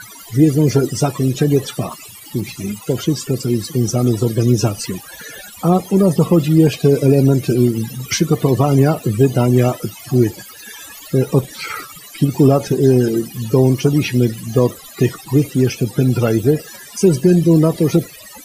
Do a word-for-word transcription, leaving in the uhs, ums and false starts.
wiedzą, że zakończenie trwa później. To wszystko, co jest związane z organizacją. A u nas dochodzi jeszcze element przygotowania, wydania płyt. Od kilku lat dołączyliśmy do tych płyt jeszcze pendrive'y, ze względu na to, że